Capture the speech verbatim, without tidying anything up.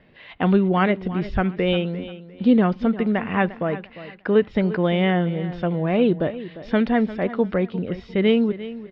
And we want it to be something, you know, something that has like glitz and glam in some way. But sometimes cycle breaking is sitting with